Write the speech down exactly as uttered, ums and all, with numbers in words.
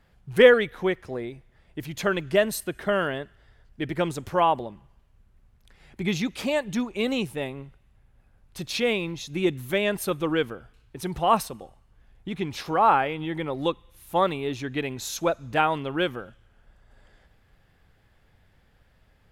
Very quickly, if you turn against the current, it becomes a problem. Because you can't do anything to change the advance of the river. It's impossible. You can try, and you're going to look funny as you're getting swept down the river.